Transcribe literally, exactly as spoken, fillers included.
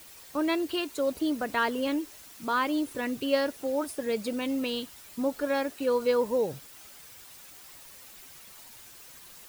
उन्हनि खे चोथीं battalion, ॿारहीं frontier force regiment में मुक़ररु कयो वियो हो।